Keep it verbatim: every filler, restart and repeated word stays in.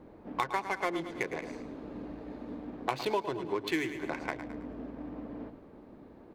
赤坂見附です。足元にご注意ください。